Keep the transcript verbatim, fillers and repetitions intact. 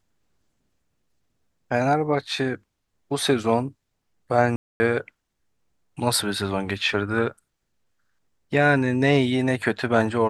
Fenerbahçe bu sezon bence nasıl bir sezon geçirdi? Yani ne iyi ne kötü bence